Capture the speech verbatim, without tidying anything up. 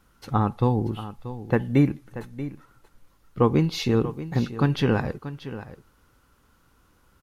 are those that deal with provincial and country life.